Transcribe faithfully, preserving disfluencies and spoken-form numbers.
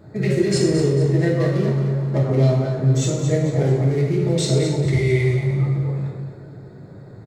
Es difícil de tenerte aquí, bajo la conducción técnica del primer equipo. Sabemos que